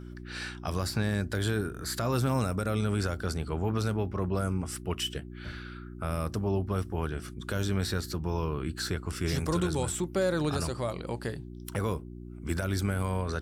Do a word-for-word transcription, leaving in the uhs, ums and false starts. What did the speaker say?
A vlastne, takže stále sme ale naberali nových zákazníkov. Vôbec nebol problém v počte. A to bolo úplne v pohode. Každý mesiac to bolo x ako firiem. Čiže produkt bol sme... super, ľudia ano. Sa chválili, OK. Ako, vydali sme ho,